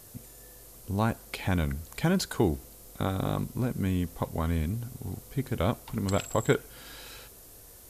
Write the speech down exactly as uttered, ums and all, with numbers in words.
Light cannon. Cannon's cool. Um, let me pop one in. We'll pick it up, put it in my back pocket.